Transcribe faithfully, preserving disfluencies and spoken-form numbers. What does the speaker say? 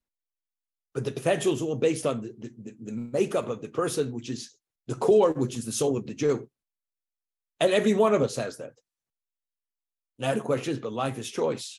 But the potential is all based on the, the, the makeup of the person, which is the core, which is the soul of the Jew. And every one of us has that. Now the question is, but life is choice.